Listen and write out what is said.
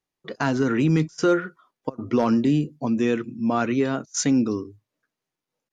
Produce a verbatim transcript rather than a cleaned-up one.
As a remixer for Blondie on their "Maria" single.